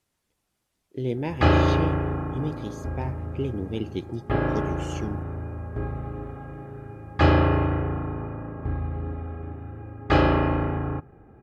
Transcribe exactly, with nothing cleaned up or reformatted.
Les maraîchers ne maîtrisent pas les nouvelles techniques de production.